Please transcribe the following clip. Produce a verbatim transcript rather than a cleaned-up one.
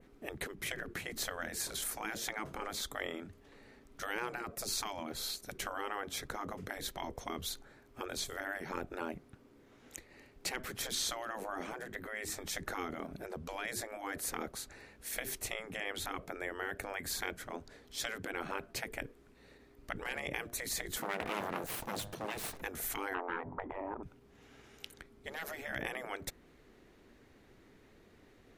and computer pizza races flashing up on a screen drowned out the soloists, the Toronto and Chicago baseball clubs, on this very hot night. Temperatures soared over one hundred degrees in Chicago, and the blazing White Sox, fifteen games up in the American League Central, should have been a hot ticket. But many empty seats were in evidence as police and fire night began. You never hear anyone t-